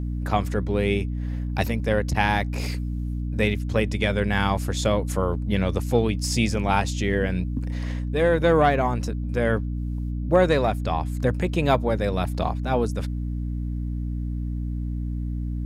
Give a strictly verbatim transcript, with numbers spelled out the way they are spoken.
comfortably. I think their attack, they've played together now for so for you know the full season last year, and they're they're right on to they're where they left off. They're picking up where they left off. That was the